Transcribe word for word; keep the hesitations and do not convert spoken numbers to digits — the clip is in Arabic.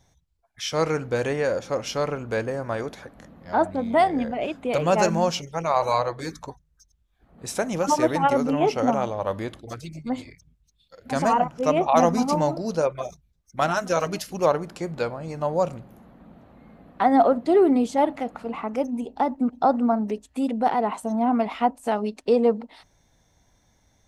شر البارية شر, شر البالية ما يضحك اه يعني. صدقني آه، بقيت طب ما ده ما هو يعني. شغال على عربيتكم. استني هو بس يا مش بنتي، بدل ما هو شغال عربيتنا، على عربيتكم ما مش تيجي مش كمان. طب عربيتنا ده عربيتي هو. موجودة، ما, ما انا عندي عربية فول وعربية كبدة، ما ينورني. انا قلت له ان يشاركك في الحاجات دي أضم- اضمن بكتير بقى لحسن يعمل حادثة ويتقلب.